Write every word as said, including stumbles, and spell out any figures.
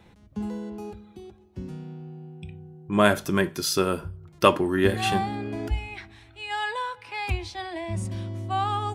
Might have to make this a double reaction.